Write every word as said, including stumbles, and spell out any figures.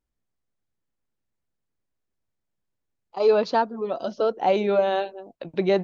ايوه، شعبي ورقصات، ايوه. بجد.